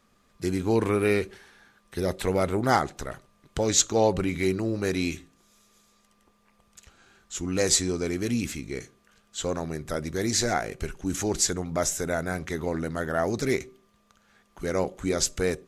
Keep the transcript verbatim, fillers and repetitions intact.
devi correre che da trovare un'altra, poi scopri che i numeri sull'esito delle verifiche sono aumentati per I S A E, per cui forse non basterà neanche Colle Macrao tre, però qui aspetto